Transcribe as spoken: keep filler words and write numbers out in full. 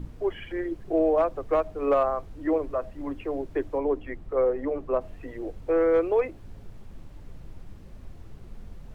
și o altă clasă la Ion Vlasiu, Liceul Tehnologic Ion Vlasiu. Noi